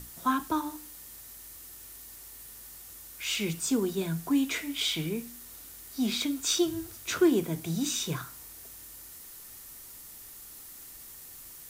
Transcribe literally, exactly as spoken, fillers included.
花苞是旧雁归春时一声清脆的笛响。